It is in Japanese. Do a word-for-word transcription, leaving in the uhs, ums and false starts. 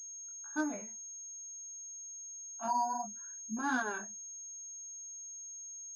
はい。ああ、まあ